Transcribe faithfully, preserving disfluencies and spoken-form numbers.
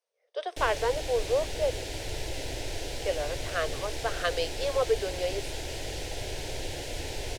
دو تا فرزند بزرگ داری. کلارا تنهاست و همگی ما به دنیای